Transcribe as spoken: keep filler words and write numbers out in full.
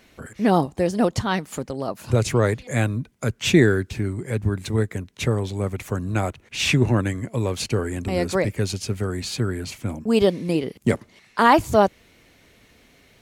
No, there's no time for the love. That's right. And a cheer to Edward Zwick and Charles Levitt for not shoehorning a love story into I this agree. Because it's a very serious film. We didn't need it. Yep. I thought